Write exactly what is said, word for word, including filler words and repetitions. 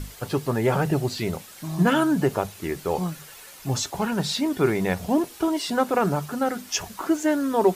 ちょっとね、やめてほしいの。なんでかっていうと、はい、もうこれね、シンプルにね、本当にシナトラなくなる直前のろ